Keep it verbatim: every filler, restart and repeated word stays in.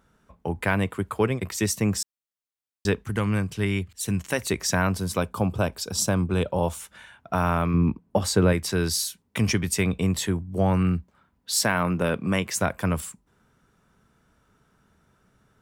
organic recording, existing? Is it predominantly synthetic sounds? It's like complex assembly of um, oscillators contributing into one sound that makes that kind of